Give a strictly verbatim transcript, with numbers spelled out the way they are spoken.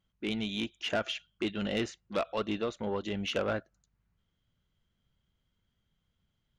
بین یک کفش بدون اسم و آدیداس مواجه می شود؟